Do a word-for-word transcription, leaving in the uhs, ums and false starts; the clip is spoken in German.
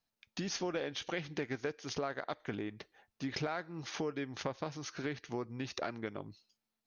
Dies wurde entsprechend der Gesetzeslage abgelehnt, die Klagen vor dem Verfassungsgericht wurden nicht angenommen.